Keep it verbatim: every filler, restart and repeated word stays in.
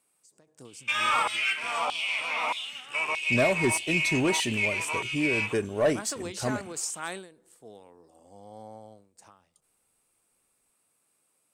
Now his intuition was that he had been right Master in Wei coming. Shan was silent for a long time.